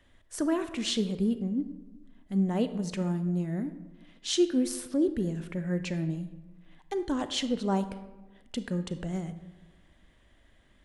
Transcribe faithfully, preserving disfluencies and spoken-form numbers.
So after she had eaten, and night was drawing near, she grew sleepy after her journey, and thought she would like to go to bed.